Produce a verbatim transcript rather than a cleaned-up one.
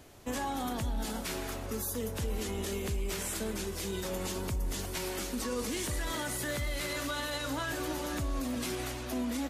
उसे तेरे संग जियो, जो भी सांसें मैं भरूं उन्हें